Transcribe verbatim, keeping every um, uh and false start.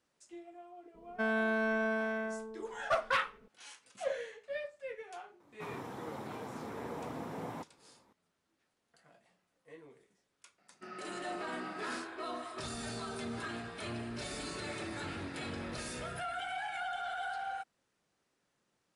Get on the way. This nigga, I'm dead, bro. Alright, anyways.